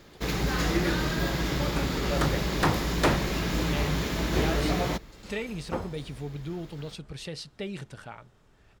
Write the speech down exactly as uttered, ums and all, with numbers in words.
Training is er ook een beetje voor bedoeld om dat soort processen tegen te gaan.